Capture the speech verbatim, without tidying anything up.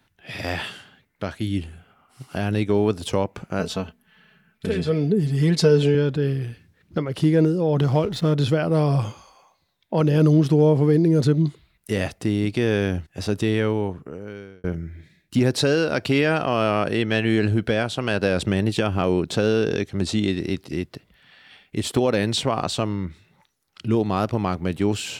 Ja, der er han ikke over the top, altså. Det er sådan, i det hele taget, synes jeg, at det, når man kigger ned over det hold, så er det svært at, at nære nogle store forventninger til dem. Ja, det er ikke, altså det er jo, øh, de har taget Arkea og Emmanuel Hubert, som er deres manager, har jo taget, kan man sige, et, et, et, et stort ansvar, som lå meget på Marc Madios